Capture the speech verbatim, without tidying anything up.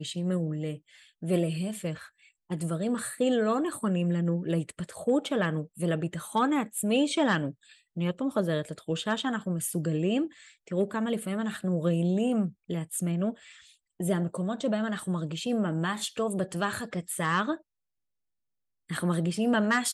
מרגישים מעולה, ולהפך, הדברים הכי לא נכונים לנו, להתפתחות שלנו ולביטחון העצמי שלנו. אני עוד פעם חוזרת לתחושה שאנחנו מסוגלים, תראו כמה לפעמים אנחנו רעילים לעצמנו, זה המקומות שבהם אנחנו מרגישים ממש טוב בטווח הקצר, אנחנו מרגישים ממש